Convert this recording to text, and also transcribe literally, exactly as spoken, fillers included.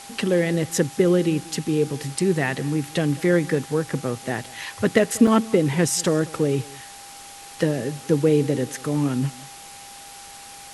in its ability to be able to do that, and we've done very good work about that. But that's not been historically the the way that it's gone.